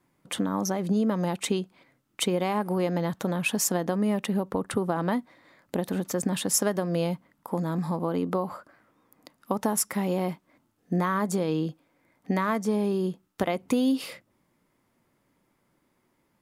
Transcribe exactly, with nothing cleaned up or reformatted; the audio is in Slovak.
čo naozaj vnímame a či, či reagujeme na to naše svedomie a či ho počúvame, pretože cez naše svedomie ku nám hovorí Boh. Otázka je nádej. Nádej pre tých,